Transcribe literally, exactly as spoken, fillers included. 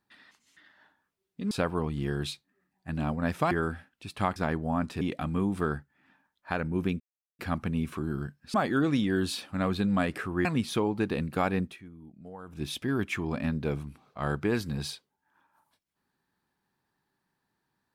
in several years. And uh, when I find here, just talks, I want to be a mover, had a moving company for my early years when I was in my career. I finally sold it and got into more of the spiritual end of our business.